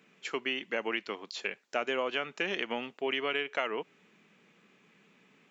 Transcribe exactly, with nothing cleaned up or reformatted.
ছবি ব্যবহৃত হচ্ছে তাদের অজান্তে এবং পরিবারের কারো